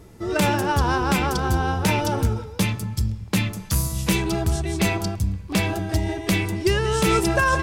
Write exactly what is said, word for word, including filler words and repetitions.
You stop